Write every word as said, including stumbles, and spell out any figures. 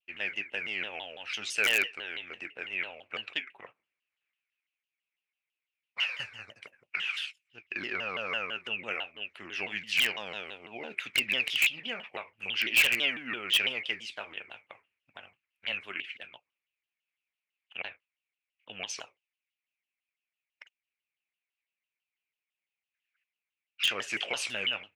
Il m'a dépanné en chaussettes, il m'a dépanné en plein de trucs, quoi. Et, euh, donc voilà, donc euh, j'ai envie de dire, euh, ouais, tout est bien qui finit bien, quoi. Donc j'ai, j'ai rien eu, euh, j'ai rien qui a disparu là, quoi. Voilà, rien de volé finalement. Ouais, au moins ça. Je suis resté trois semaines.